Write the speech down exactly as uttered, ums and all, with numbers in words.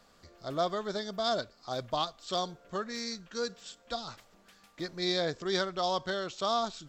I love everything about it. I bought some pretty good stuff. Get me a three hundred dollar pair of socks,